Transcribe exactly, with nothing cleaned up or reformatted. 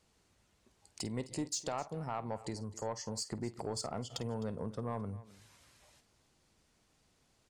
Die Mitgliedstaaten haben auf diesem Forschungsgebiet große Anstrengungen unternommen.